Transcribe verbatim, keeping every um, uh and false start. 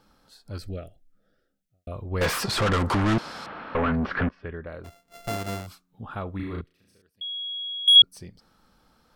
as well, uh, with sort of group ones considered as sort of how we would consider things, it seems.